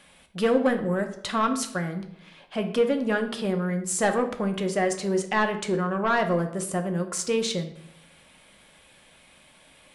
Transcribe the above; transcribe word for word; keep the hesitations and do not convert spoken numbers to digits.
Gil Wentworth, Tom's friend, had given young Cameron several pointers as to his attitude on arrival at the Seven Oaks station.